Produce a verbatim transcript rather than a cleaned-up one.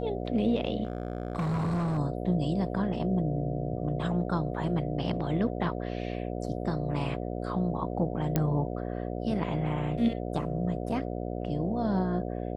Tôi nghĩ vậy. Ồ, tôi nghĩ là có lẽ mình mình không cần phải mạnh mẽ mọi lúc đâu, chỉ cần là không bỏ cuộc là được, với lại là Ừ. chậm mà chắc, kiểu ờ,